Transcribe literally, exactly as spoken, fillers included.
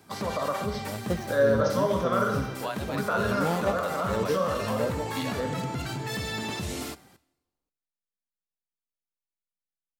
اصلا ما تعرفوش آه بس هو متمرس ومتعلم